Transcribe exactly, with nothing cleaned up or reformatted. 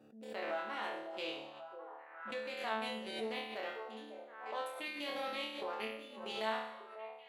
કરવામાં આવી છે. જોકે સામે ન્યૂઝીલેન્ડ તરફથી ઓસ્ટ્રેલિયાનો ક્વોરન્ટીન વિના